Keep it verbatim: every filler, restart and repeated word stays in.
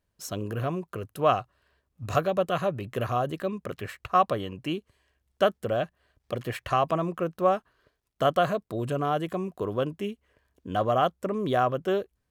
सङ्ग्रहं कृत्वा भगवतः विग्रहादिकं प्रतिष्ठापयन्ति तत्र प्रतिष्ठापनं कृत्वा ततः पूजनादिकं कुर्वन्ति नवरात्रं यावत्